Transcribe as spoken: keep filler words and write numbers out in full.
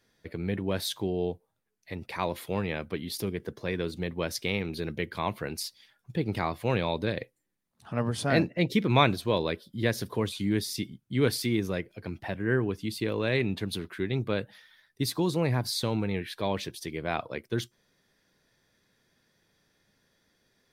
like a Midwest school in California, but you still get to play those Midwest games in a big conference, I'm picking California all day. one hundred percent. And and keep in mind as well, like, yes, of course, U S C U S C is like a competitor with U C L A in terms of recruiting, but these schools only have so many scholarships to give out. Like there's